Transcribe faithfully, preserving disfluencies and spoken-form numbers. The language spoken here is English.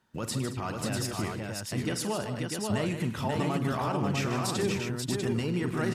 What's in your podcast queue? And guess what? And guess what? Now you can call them on your auto insurance too. With the Name Your Price